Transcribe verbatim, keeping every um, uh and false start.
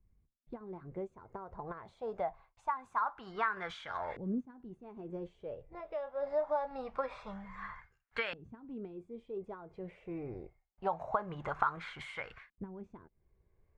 让两个小道童啊睡得像小比一样的熟。我们小比现在还在睡，那个不是昏迷不醒啊。对，小比每一次睡觉就是用昏迷的方式睡。那我想